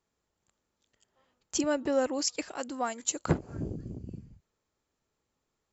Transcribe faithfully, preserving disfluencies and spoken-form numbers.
тима белорусских одуванчик